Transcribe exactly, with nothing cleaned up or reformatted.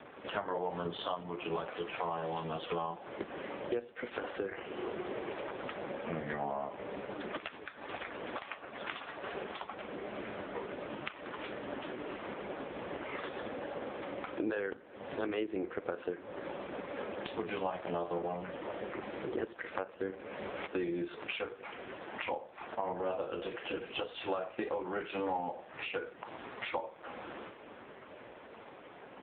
Camerawoman's son, would you like to try one as well? Yes, Professor. There you are. They're amazing, Professor. Would you like another one? Yes, Professor. These chip chop are rather addictive, just like the original chip chop.